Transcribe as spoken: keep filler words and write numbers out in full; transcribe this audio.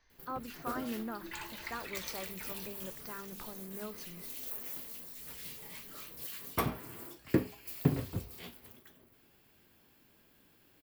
I'll be fine enough if that will save me from being looked down upon in Milton.